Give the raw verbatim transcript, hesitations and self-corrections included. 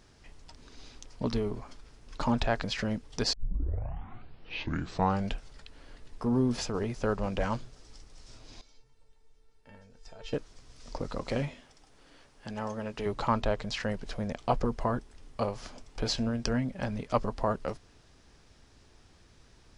We'll do contact constraint. This should find groove three, third one down, and attach it. Click OK. And now we're going to do contact constraint between the upper part of piston ring three and the upper part of